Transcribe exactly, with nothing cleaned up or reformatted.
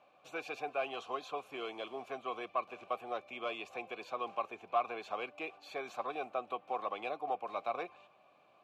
De sesenta años o es socio en algún centro de participación activa y está interesado en participar, debe saber que se desarrollan tanto por la mañana como por la tarde